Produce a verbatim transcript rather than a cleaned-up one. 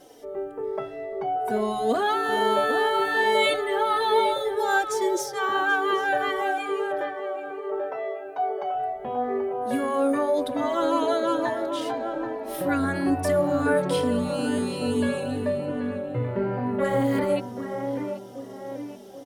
Though I know what's inside your old watch, front door key, wedding